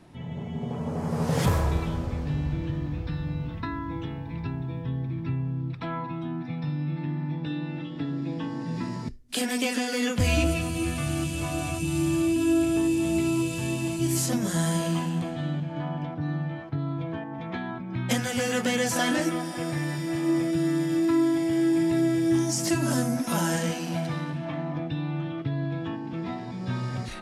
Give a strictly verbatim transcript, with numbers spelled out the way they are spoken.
Can I get a little peace of mind and a little bit of silence to unwind?